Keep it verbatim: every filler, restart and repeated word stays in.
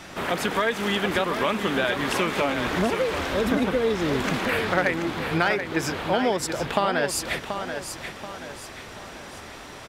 I'm surprised we even got a run from that. He was so tiny. Right? That's pretty crazy. All right, night is almost upon us. Upon us. Upon us.